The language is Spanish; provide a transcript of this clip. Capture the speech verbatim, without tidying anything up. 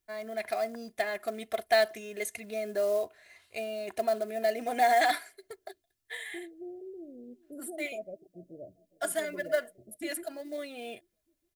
en una cabañita con mi portátil, escribiendo, eh, tomándome una limonada. Ujú, sí, Sí, o sea, en verdad, sí es como muy,